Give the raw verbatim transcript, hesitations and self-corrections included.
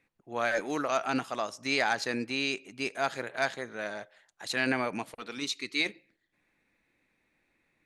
ويقول آه، انا خلاص دي عشان دي دي اخر اخر آه، عشان انا ما ما فاضليش كتير.